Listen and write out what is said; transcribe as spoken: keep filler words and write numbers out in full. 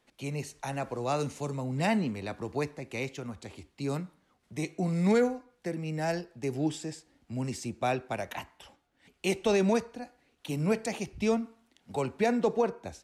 quienes han aprobado en forma unánime la propuesta que ha hecho nuestra gestión de un nuevo terminal de buses municipal para Castro. Esto demuestra que en nuestra gestión, golpeando puertas